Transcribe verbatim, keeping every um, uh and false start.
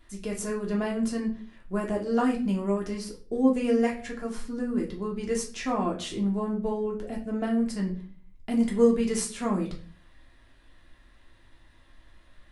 It gets over the mountain where that lightning rod is, all the electrical fluid will be discharged in one bolt at the mountain, and it will be destroyed.